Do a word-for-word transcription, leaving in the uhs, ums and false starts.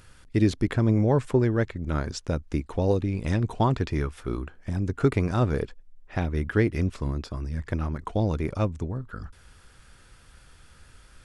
It is becoming more fully recognized that the quality and quantity of food and the cooking of it have a great influence on the economic quality of the worker.